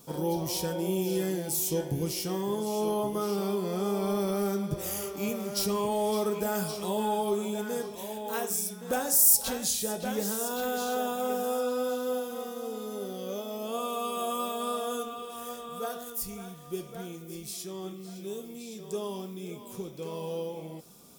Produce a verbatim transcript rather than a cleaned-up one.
روشنی صبح و شامند این چارده آینه از بس که شبیهند وقتی ببینیشان نمیدانی کدام